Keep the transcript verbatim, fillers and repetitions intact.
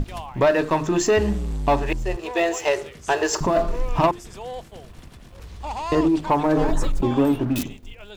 but the confusion of recent events has underscored how very common is going to be.